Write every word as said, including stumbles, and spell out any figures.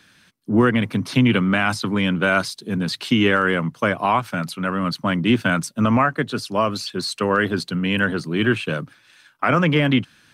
we're going to continue to massively invest in this key area and play offense when everyone's playing defense. And the market just loves his story, his demeanor, his leadership. I don't think Andy